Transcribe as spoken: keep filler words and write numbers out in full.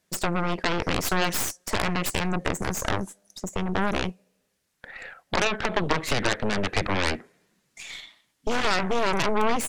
just a really great resource to understand the business of sustainability. What are a couple books you'd recommend that people read? Yeah, man, I'm really